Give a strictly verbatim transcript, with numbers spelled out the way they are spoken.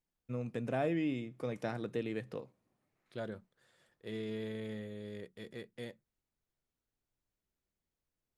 en un pendrive y conectas a la tele y ves todo. Claro. Eh, eh, eh, eh,